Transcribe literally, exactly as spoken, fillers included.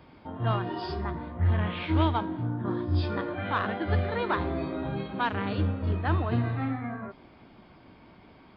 Точно, хорошо вам, точно. Парк закрывается. Пора идти домой.